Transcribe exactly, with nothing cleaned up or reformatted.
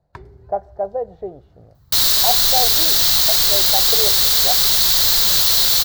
Как сказать женщине: откажись от своих потребностей.